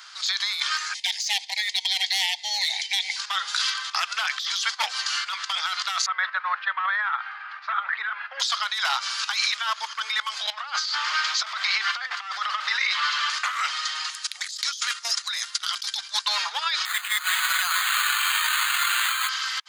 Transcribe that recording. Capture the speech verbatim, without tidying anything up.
City. Daksa pa rin ang mga naghahabol ng pang... Uh, na, excuse me po, ng panghanda sa medianoche mamaya. Sa ang ilan po sa kanila ay inabot ng limang oras sa paghihintay bago nakabili. Excuse me po ulit, nakatutok po doon. Why? Security ko na.